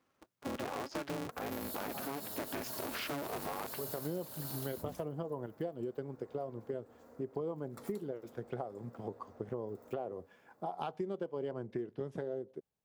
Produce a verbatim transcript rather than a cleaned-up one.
wurde außerdem einen Beitrag der Best of Show Award. Pues a mí me, me pasa lo mismo con el piano. Yo tengo un teclado en un piano y puedo mentirle al teclado un poco, pero claro, a, a ti no te podría mentir. Tú enseguida